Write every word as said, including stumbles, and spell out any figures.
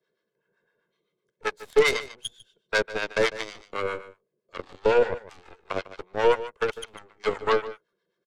It seems that there may be uh, a law, like the more personal your work,